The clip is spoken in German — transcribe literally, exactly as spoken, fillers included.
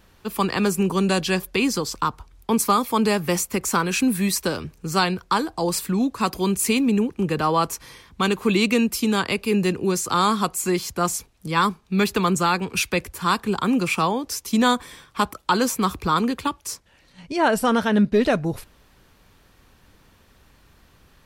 von Amazon-Gründer Jeff Bezos ab. Und zwar von der westtexanischen Wüste. Sein Allausflug hat rund zehn Minuten gedauert. Meine Kollegin Tina Eck in den U S A hat sich das, ja, möchte man sagen, Spektakel angeschaut. Tina, hat alles nach Plan geklappt? Ja, es sah nach einem Bilderbuch